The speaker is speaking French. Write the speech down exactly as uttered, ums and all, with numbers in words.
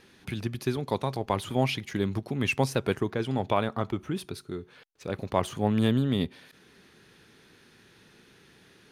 Depuis le début de saison, Quentin, t'en parles souvent, je sais que tu l'aimes beaucoup, mais je pense que ça peut être l'occasion d'en parler un peu plus, parce que c'est vrai qu'on parle souvent de Miami, mais